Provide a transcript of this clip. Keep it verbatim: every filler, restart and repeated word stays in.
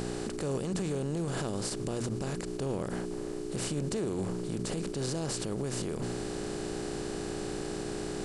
Go into your new house by the back door. If you do, you take disaster with you.